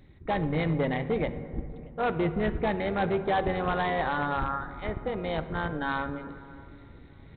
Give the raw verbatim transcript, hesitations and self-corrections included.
का नेम देना है, ठीक है। तो बिजनेस का नेम अभी क्या देने वाला है, आ, ऐसे मैं अपना नाम